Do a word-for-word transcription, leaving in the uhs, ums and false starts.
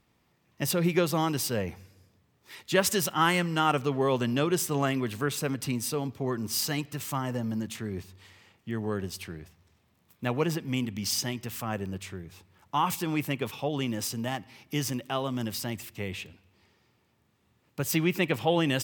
And so he goes on to say, just as I am not of the world, and notice the language, verse seventeen, so important, sanctify them in the truth. Your word is truth. Now, what does it mean to be sanctified in the truth? Often we think of holiness, and that is an element of sanctification. But see, we think of holiness